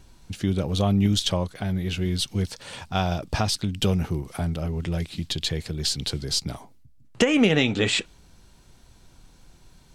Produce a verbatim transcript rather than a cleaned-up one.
interview that was on News Talk, and it is with uh, Paschal Donoghue, and I would like you to take a listen to this now. Damien English